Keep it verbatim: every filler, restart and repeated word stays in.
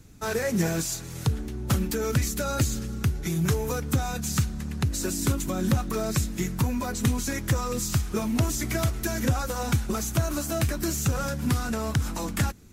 Arenyes, entrevistes i novetats, sessions ballables i combats musicals. La música t'agrada, les tardes del cap de setmana, el cap